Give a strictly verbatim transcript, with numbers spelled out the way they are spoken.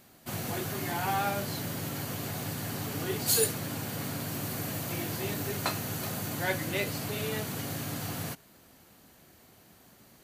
Away from your eyes. Release it. Hands empty. Grab your next pin.